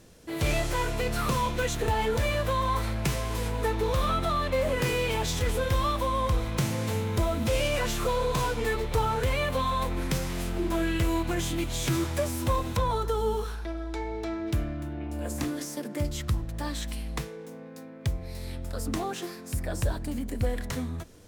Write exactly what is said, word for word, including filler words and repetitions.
Вітер підхопиш крайливо, тепло обігрієш і знову повієш холодним поривом, бо любиш відчути свободу. Вразливе сердечко пташки, хто зможе сказати відверто.